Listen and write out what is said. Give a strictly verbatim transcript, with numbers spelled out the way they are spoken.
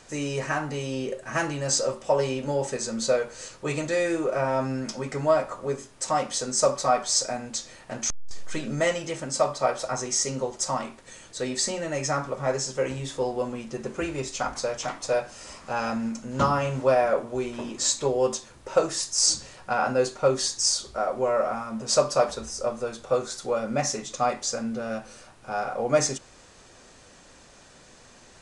the handy handiness of polymorphism. So we can do um, we can work with types and subtypes and and tr treat many different subtypes as a single type. So you've seen an example of how this is very useful when we did the previous chapter, chapter um, nine, where we stored posts, uh, and those posts uh, were um, the subtypes of of those posts were message types and uh, uh, or message.